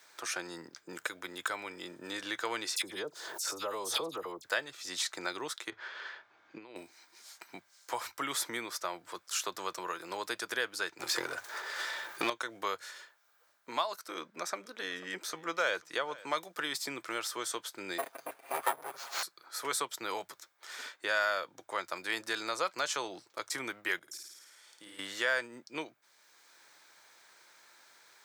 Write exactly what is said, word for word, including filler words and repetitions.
потому что они как бы никому, ни, ни для кого не секрет. Со здорового, со здорового питания, физические нагрузки, ну, плюс-минус там вот что-то в этом роде. Но вот эти три обязательно всегда. Но как бы мало кто на самом деле им соблюдает. Я вот могу привести, например, свой собственный, свой собственный опыт. Я буквально там две недели назад начал активно бегать. И я, ну,